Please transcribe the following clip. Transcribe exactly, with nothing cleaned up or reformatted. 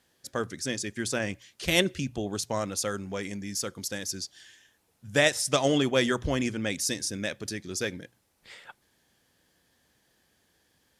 It's perfect sense. If you're saying, can people respond a certain way in these circumstances? That's the only way your point even made sense in that particular segment.